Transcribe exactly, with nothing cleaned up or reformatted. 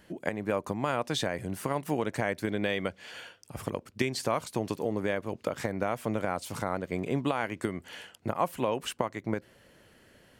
en in welke mate zij hun verantwoordelijkheid willen nemen. Afgelopen dinsdag stond het onderwerp op de agenda van de raadsvergadering in Blaricum. Na afloop sprak ik met